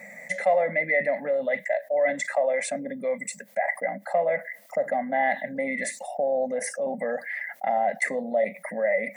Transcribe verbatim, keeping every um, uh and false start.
color, maybe I don't really like that orange color, so I'm going to go over to the background color, click on that, and maybe just pull this over uh, to a light gray.